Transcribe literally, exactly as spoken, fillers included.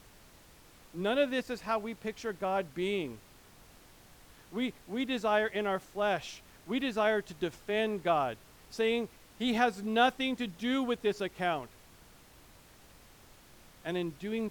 None of this is how we picture God being. We, we desire in our flesh, we desire to defend God, saying he has nothing to do with this account. And in doing